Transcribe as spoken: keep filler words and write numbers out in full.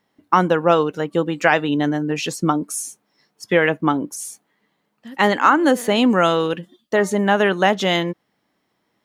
on the road. Like you'll be driving and then there's just monks, spirit of monks. That's and then on the same road, there's another legend.